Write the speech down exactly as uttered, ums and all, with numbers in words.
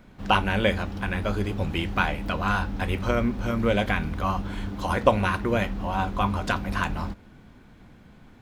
ตามนั้นเลยครับอันนั้นก็คือที่ผมบีบไปแต่ว่าอันนี้เพิ่มเพิ่มด้วยแล้วกันก็ขอให้ตรงมาร์กด้วยเพราะว่ากล้องเขาจับไม่ทันเนาะ